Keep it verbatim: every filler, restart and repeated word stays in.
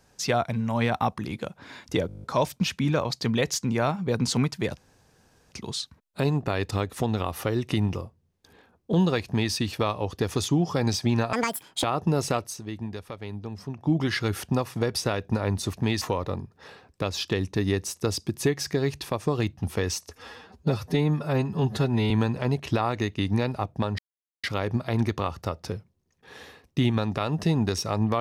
Jahr ein neuer Ableger. Die erkauften Spiele aus dem letzten Jahr werden somit wertlos. Ein Beitrag von Raphael Gindler. Unrechtmäßig war auch der Versuch eines Wiener Anwalts, Schadenersatz wegen der Verwendung von Google-Schriften auf Webseiten einzufordern. Das stellte jetzt das Bezirksgericht Favoriten fest, nachdem ein Unternehmen eine Klage gegen ein Abmahnschreiben eingebracht hatte. Die Mandantin des Anwalts